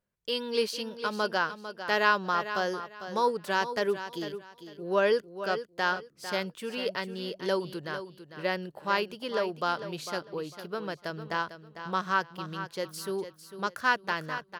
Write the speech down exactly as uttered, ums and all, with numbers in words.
ꯏꯪ ꯂꯤꯁꯤꯡ ꯑꯃꯒ ꯇꯔꯥꯃꯥꯄꯜ ꯃꯧꯗ꯭ꯔꯥꯇꯔꯨꯛꯀꯤ ꯋꯥꯔꯜꯗ ꯀꯞꯇ ꯁꯦꯟꯆꯨꯔꯤ ꯑꯅꯤ ꯂꯧꯗꯨꯅ ꯔꯟ ꯈ꯭ꯋꯥꯏꯗꯒꯤ ꯂꯧꯕ ꯃꯤꯁꯛ ꯑꯣꯏꯈꯤꯕ ꯃꯇꯝꯗ ꯃꯍꯥꯛꯀꯤ ꯃꯤꯡꯆꯠꯁꯨ ꯃꯈꯥ ꯇꯥꯅ